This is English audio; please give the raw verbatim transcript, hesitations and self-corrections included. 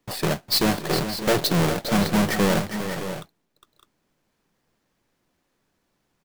Baltimore, Times Montreal.